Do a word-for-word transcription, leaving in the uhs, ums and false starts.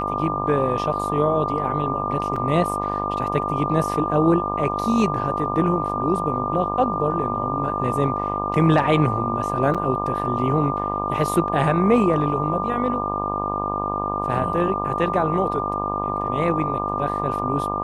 تجيب شخص يقعد يعمل مقابلات للناس، مش تحتاج تجيب ناس في الاول. اكيد هتديلهم فلوس بمبلغ اكبر لان هم لازم تملى عينهم مثلا او تخليهم يحسوا باهميه للي هم بيعملوه. فهترجع لنقطه انت ناوي انك تدخل فلوس